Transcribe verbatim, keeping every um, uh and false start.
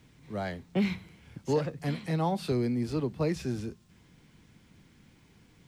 Right. Well, so, and, and also in these little places,